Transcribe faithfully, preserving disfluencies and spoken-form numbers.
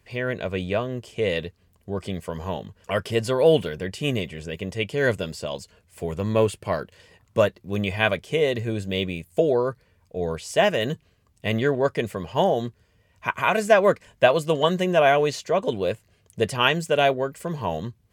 parent of a young kid working from home. Our kids are older. They're teenagers. They can take care of themselves for the most part. But when you have a kid who's maybe four or seven and you're working from home, how, how does that work? That was the one thing that I always struggled with. The times that I worked from home,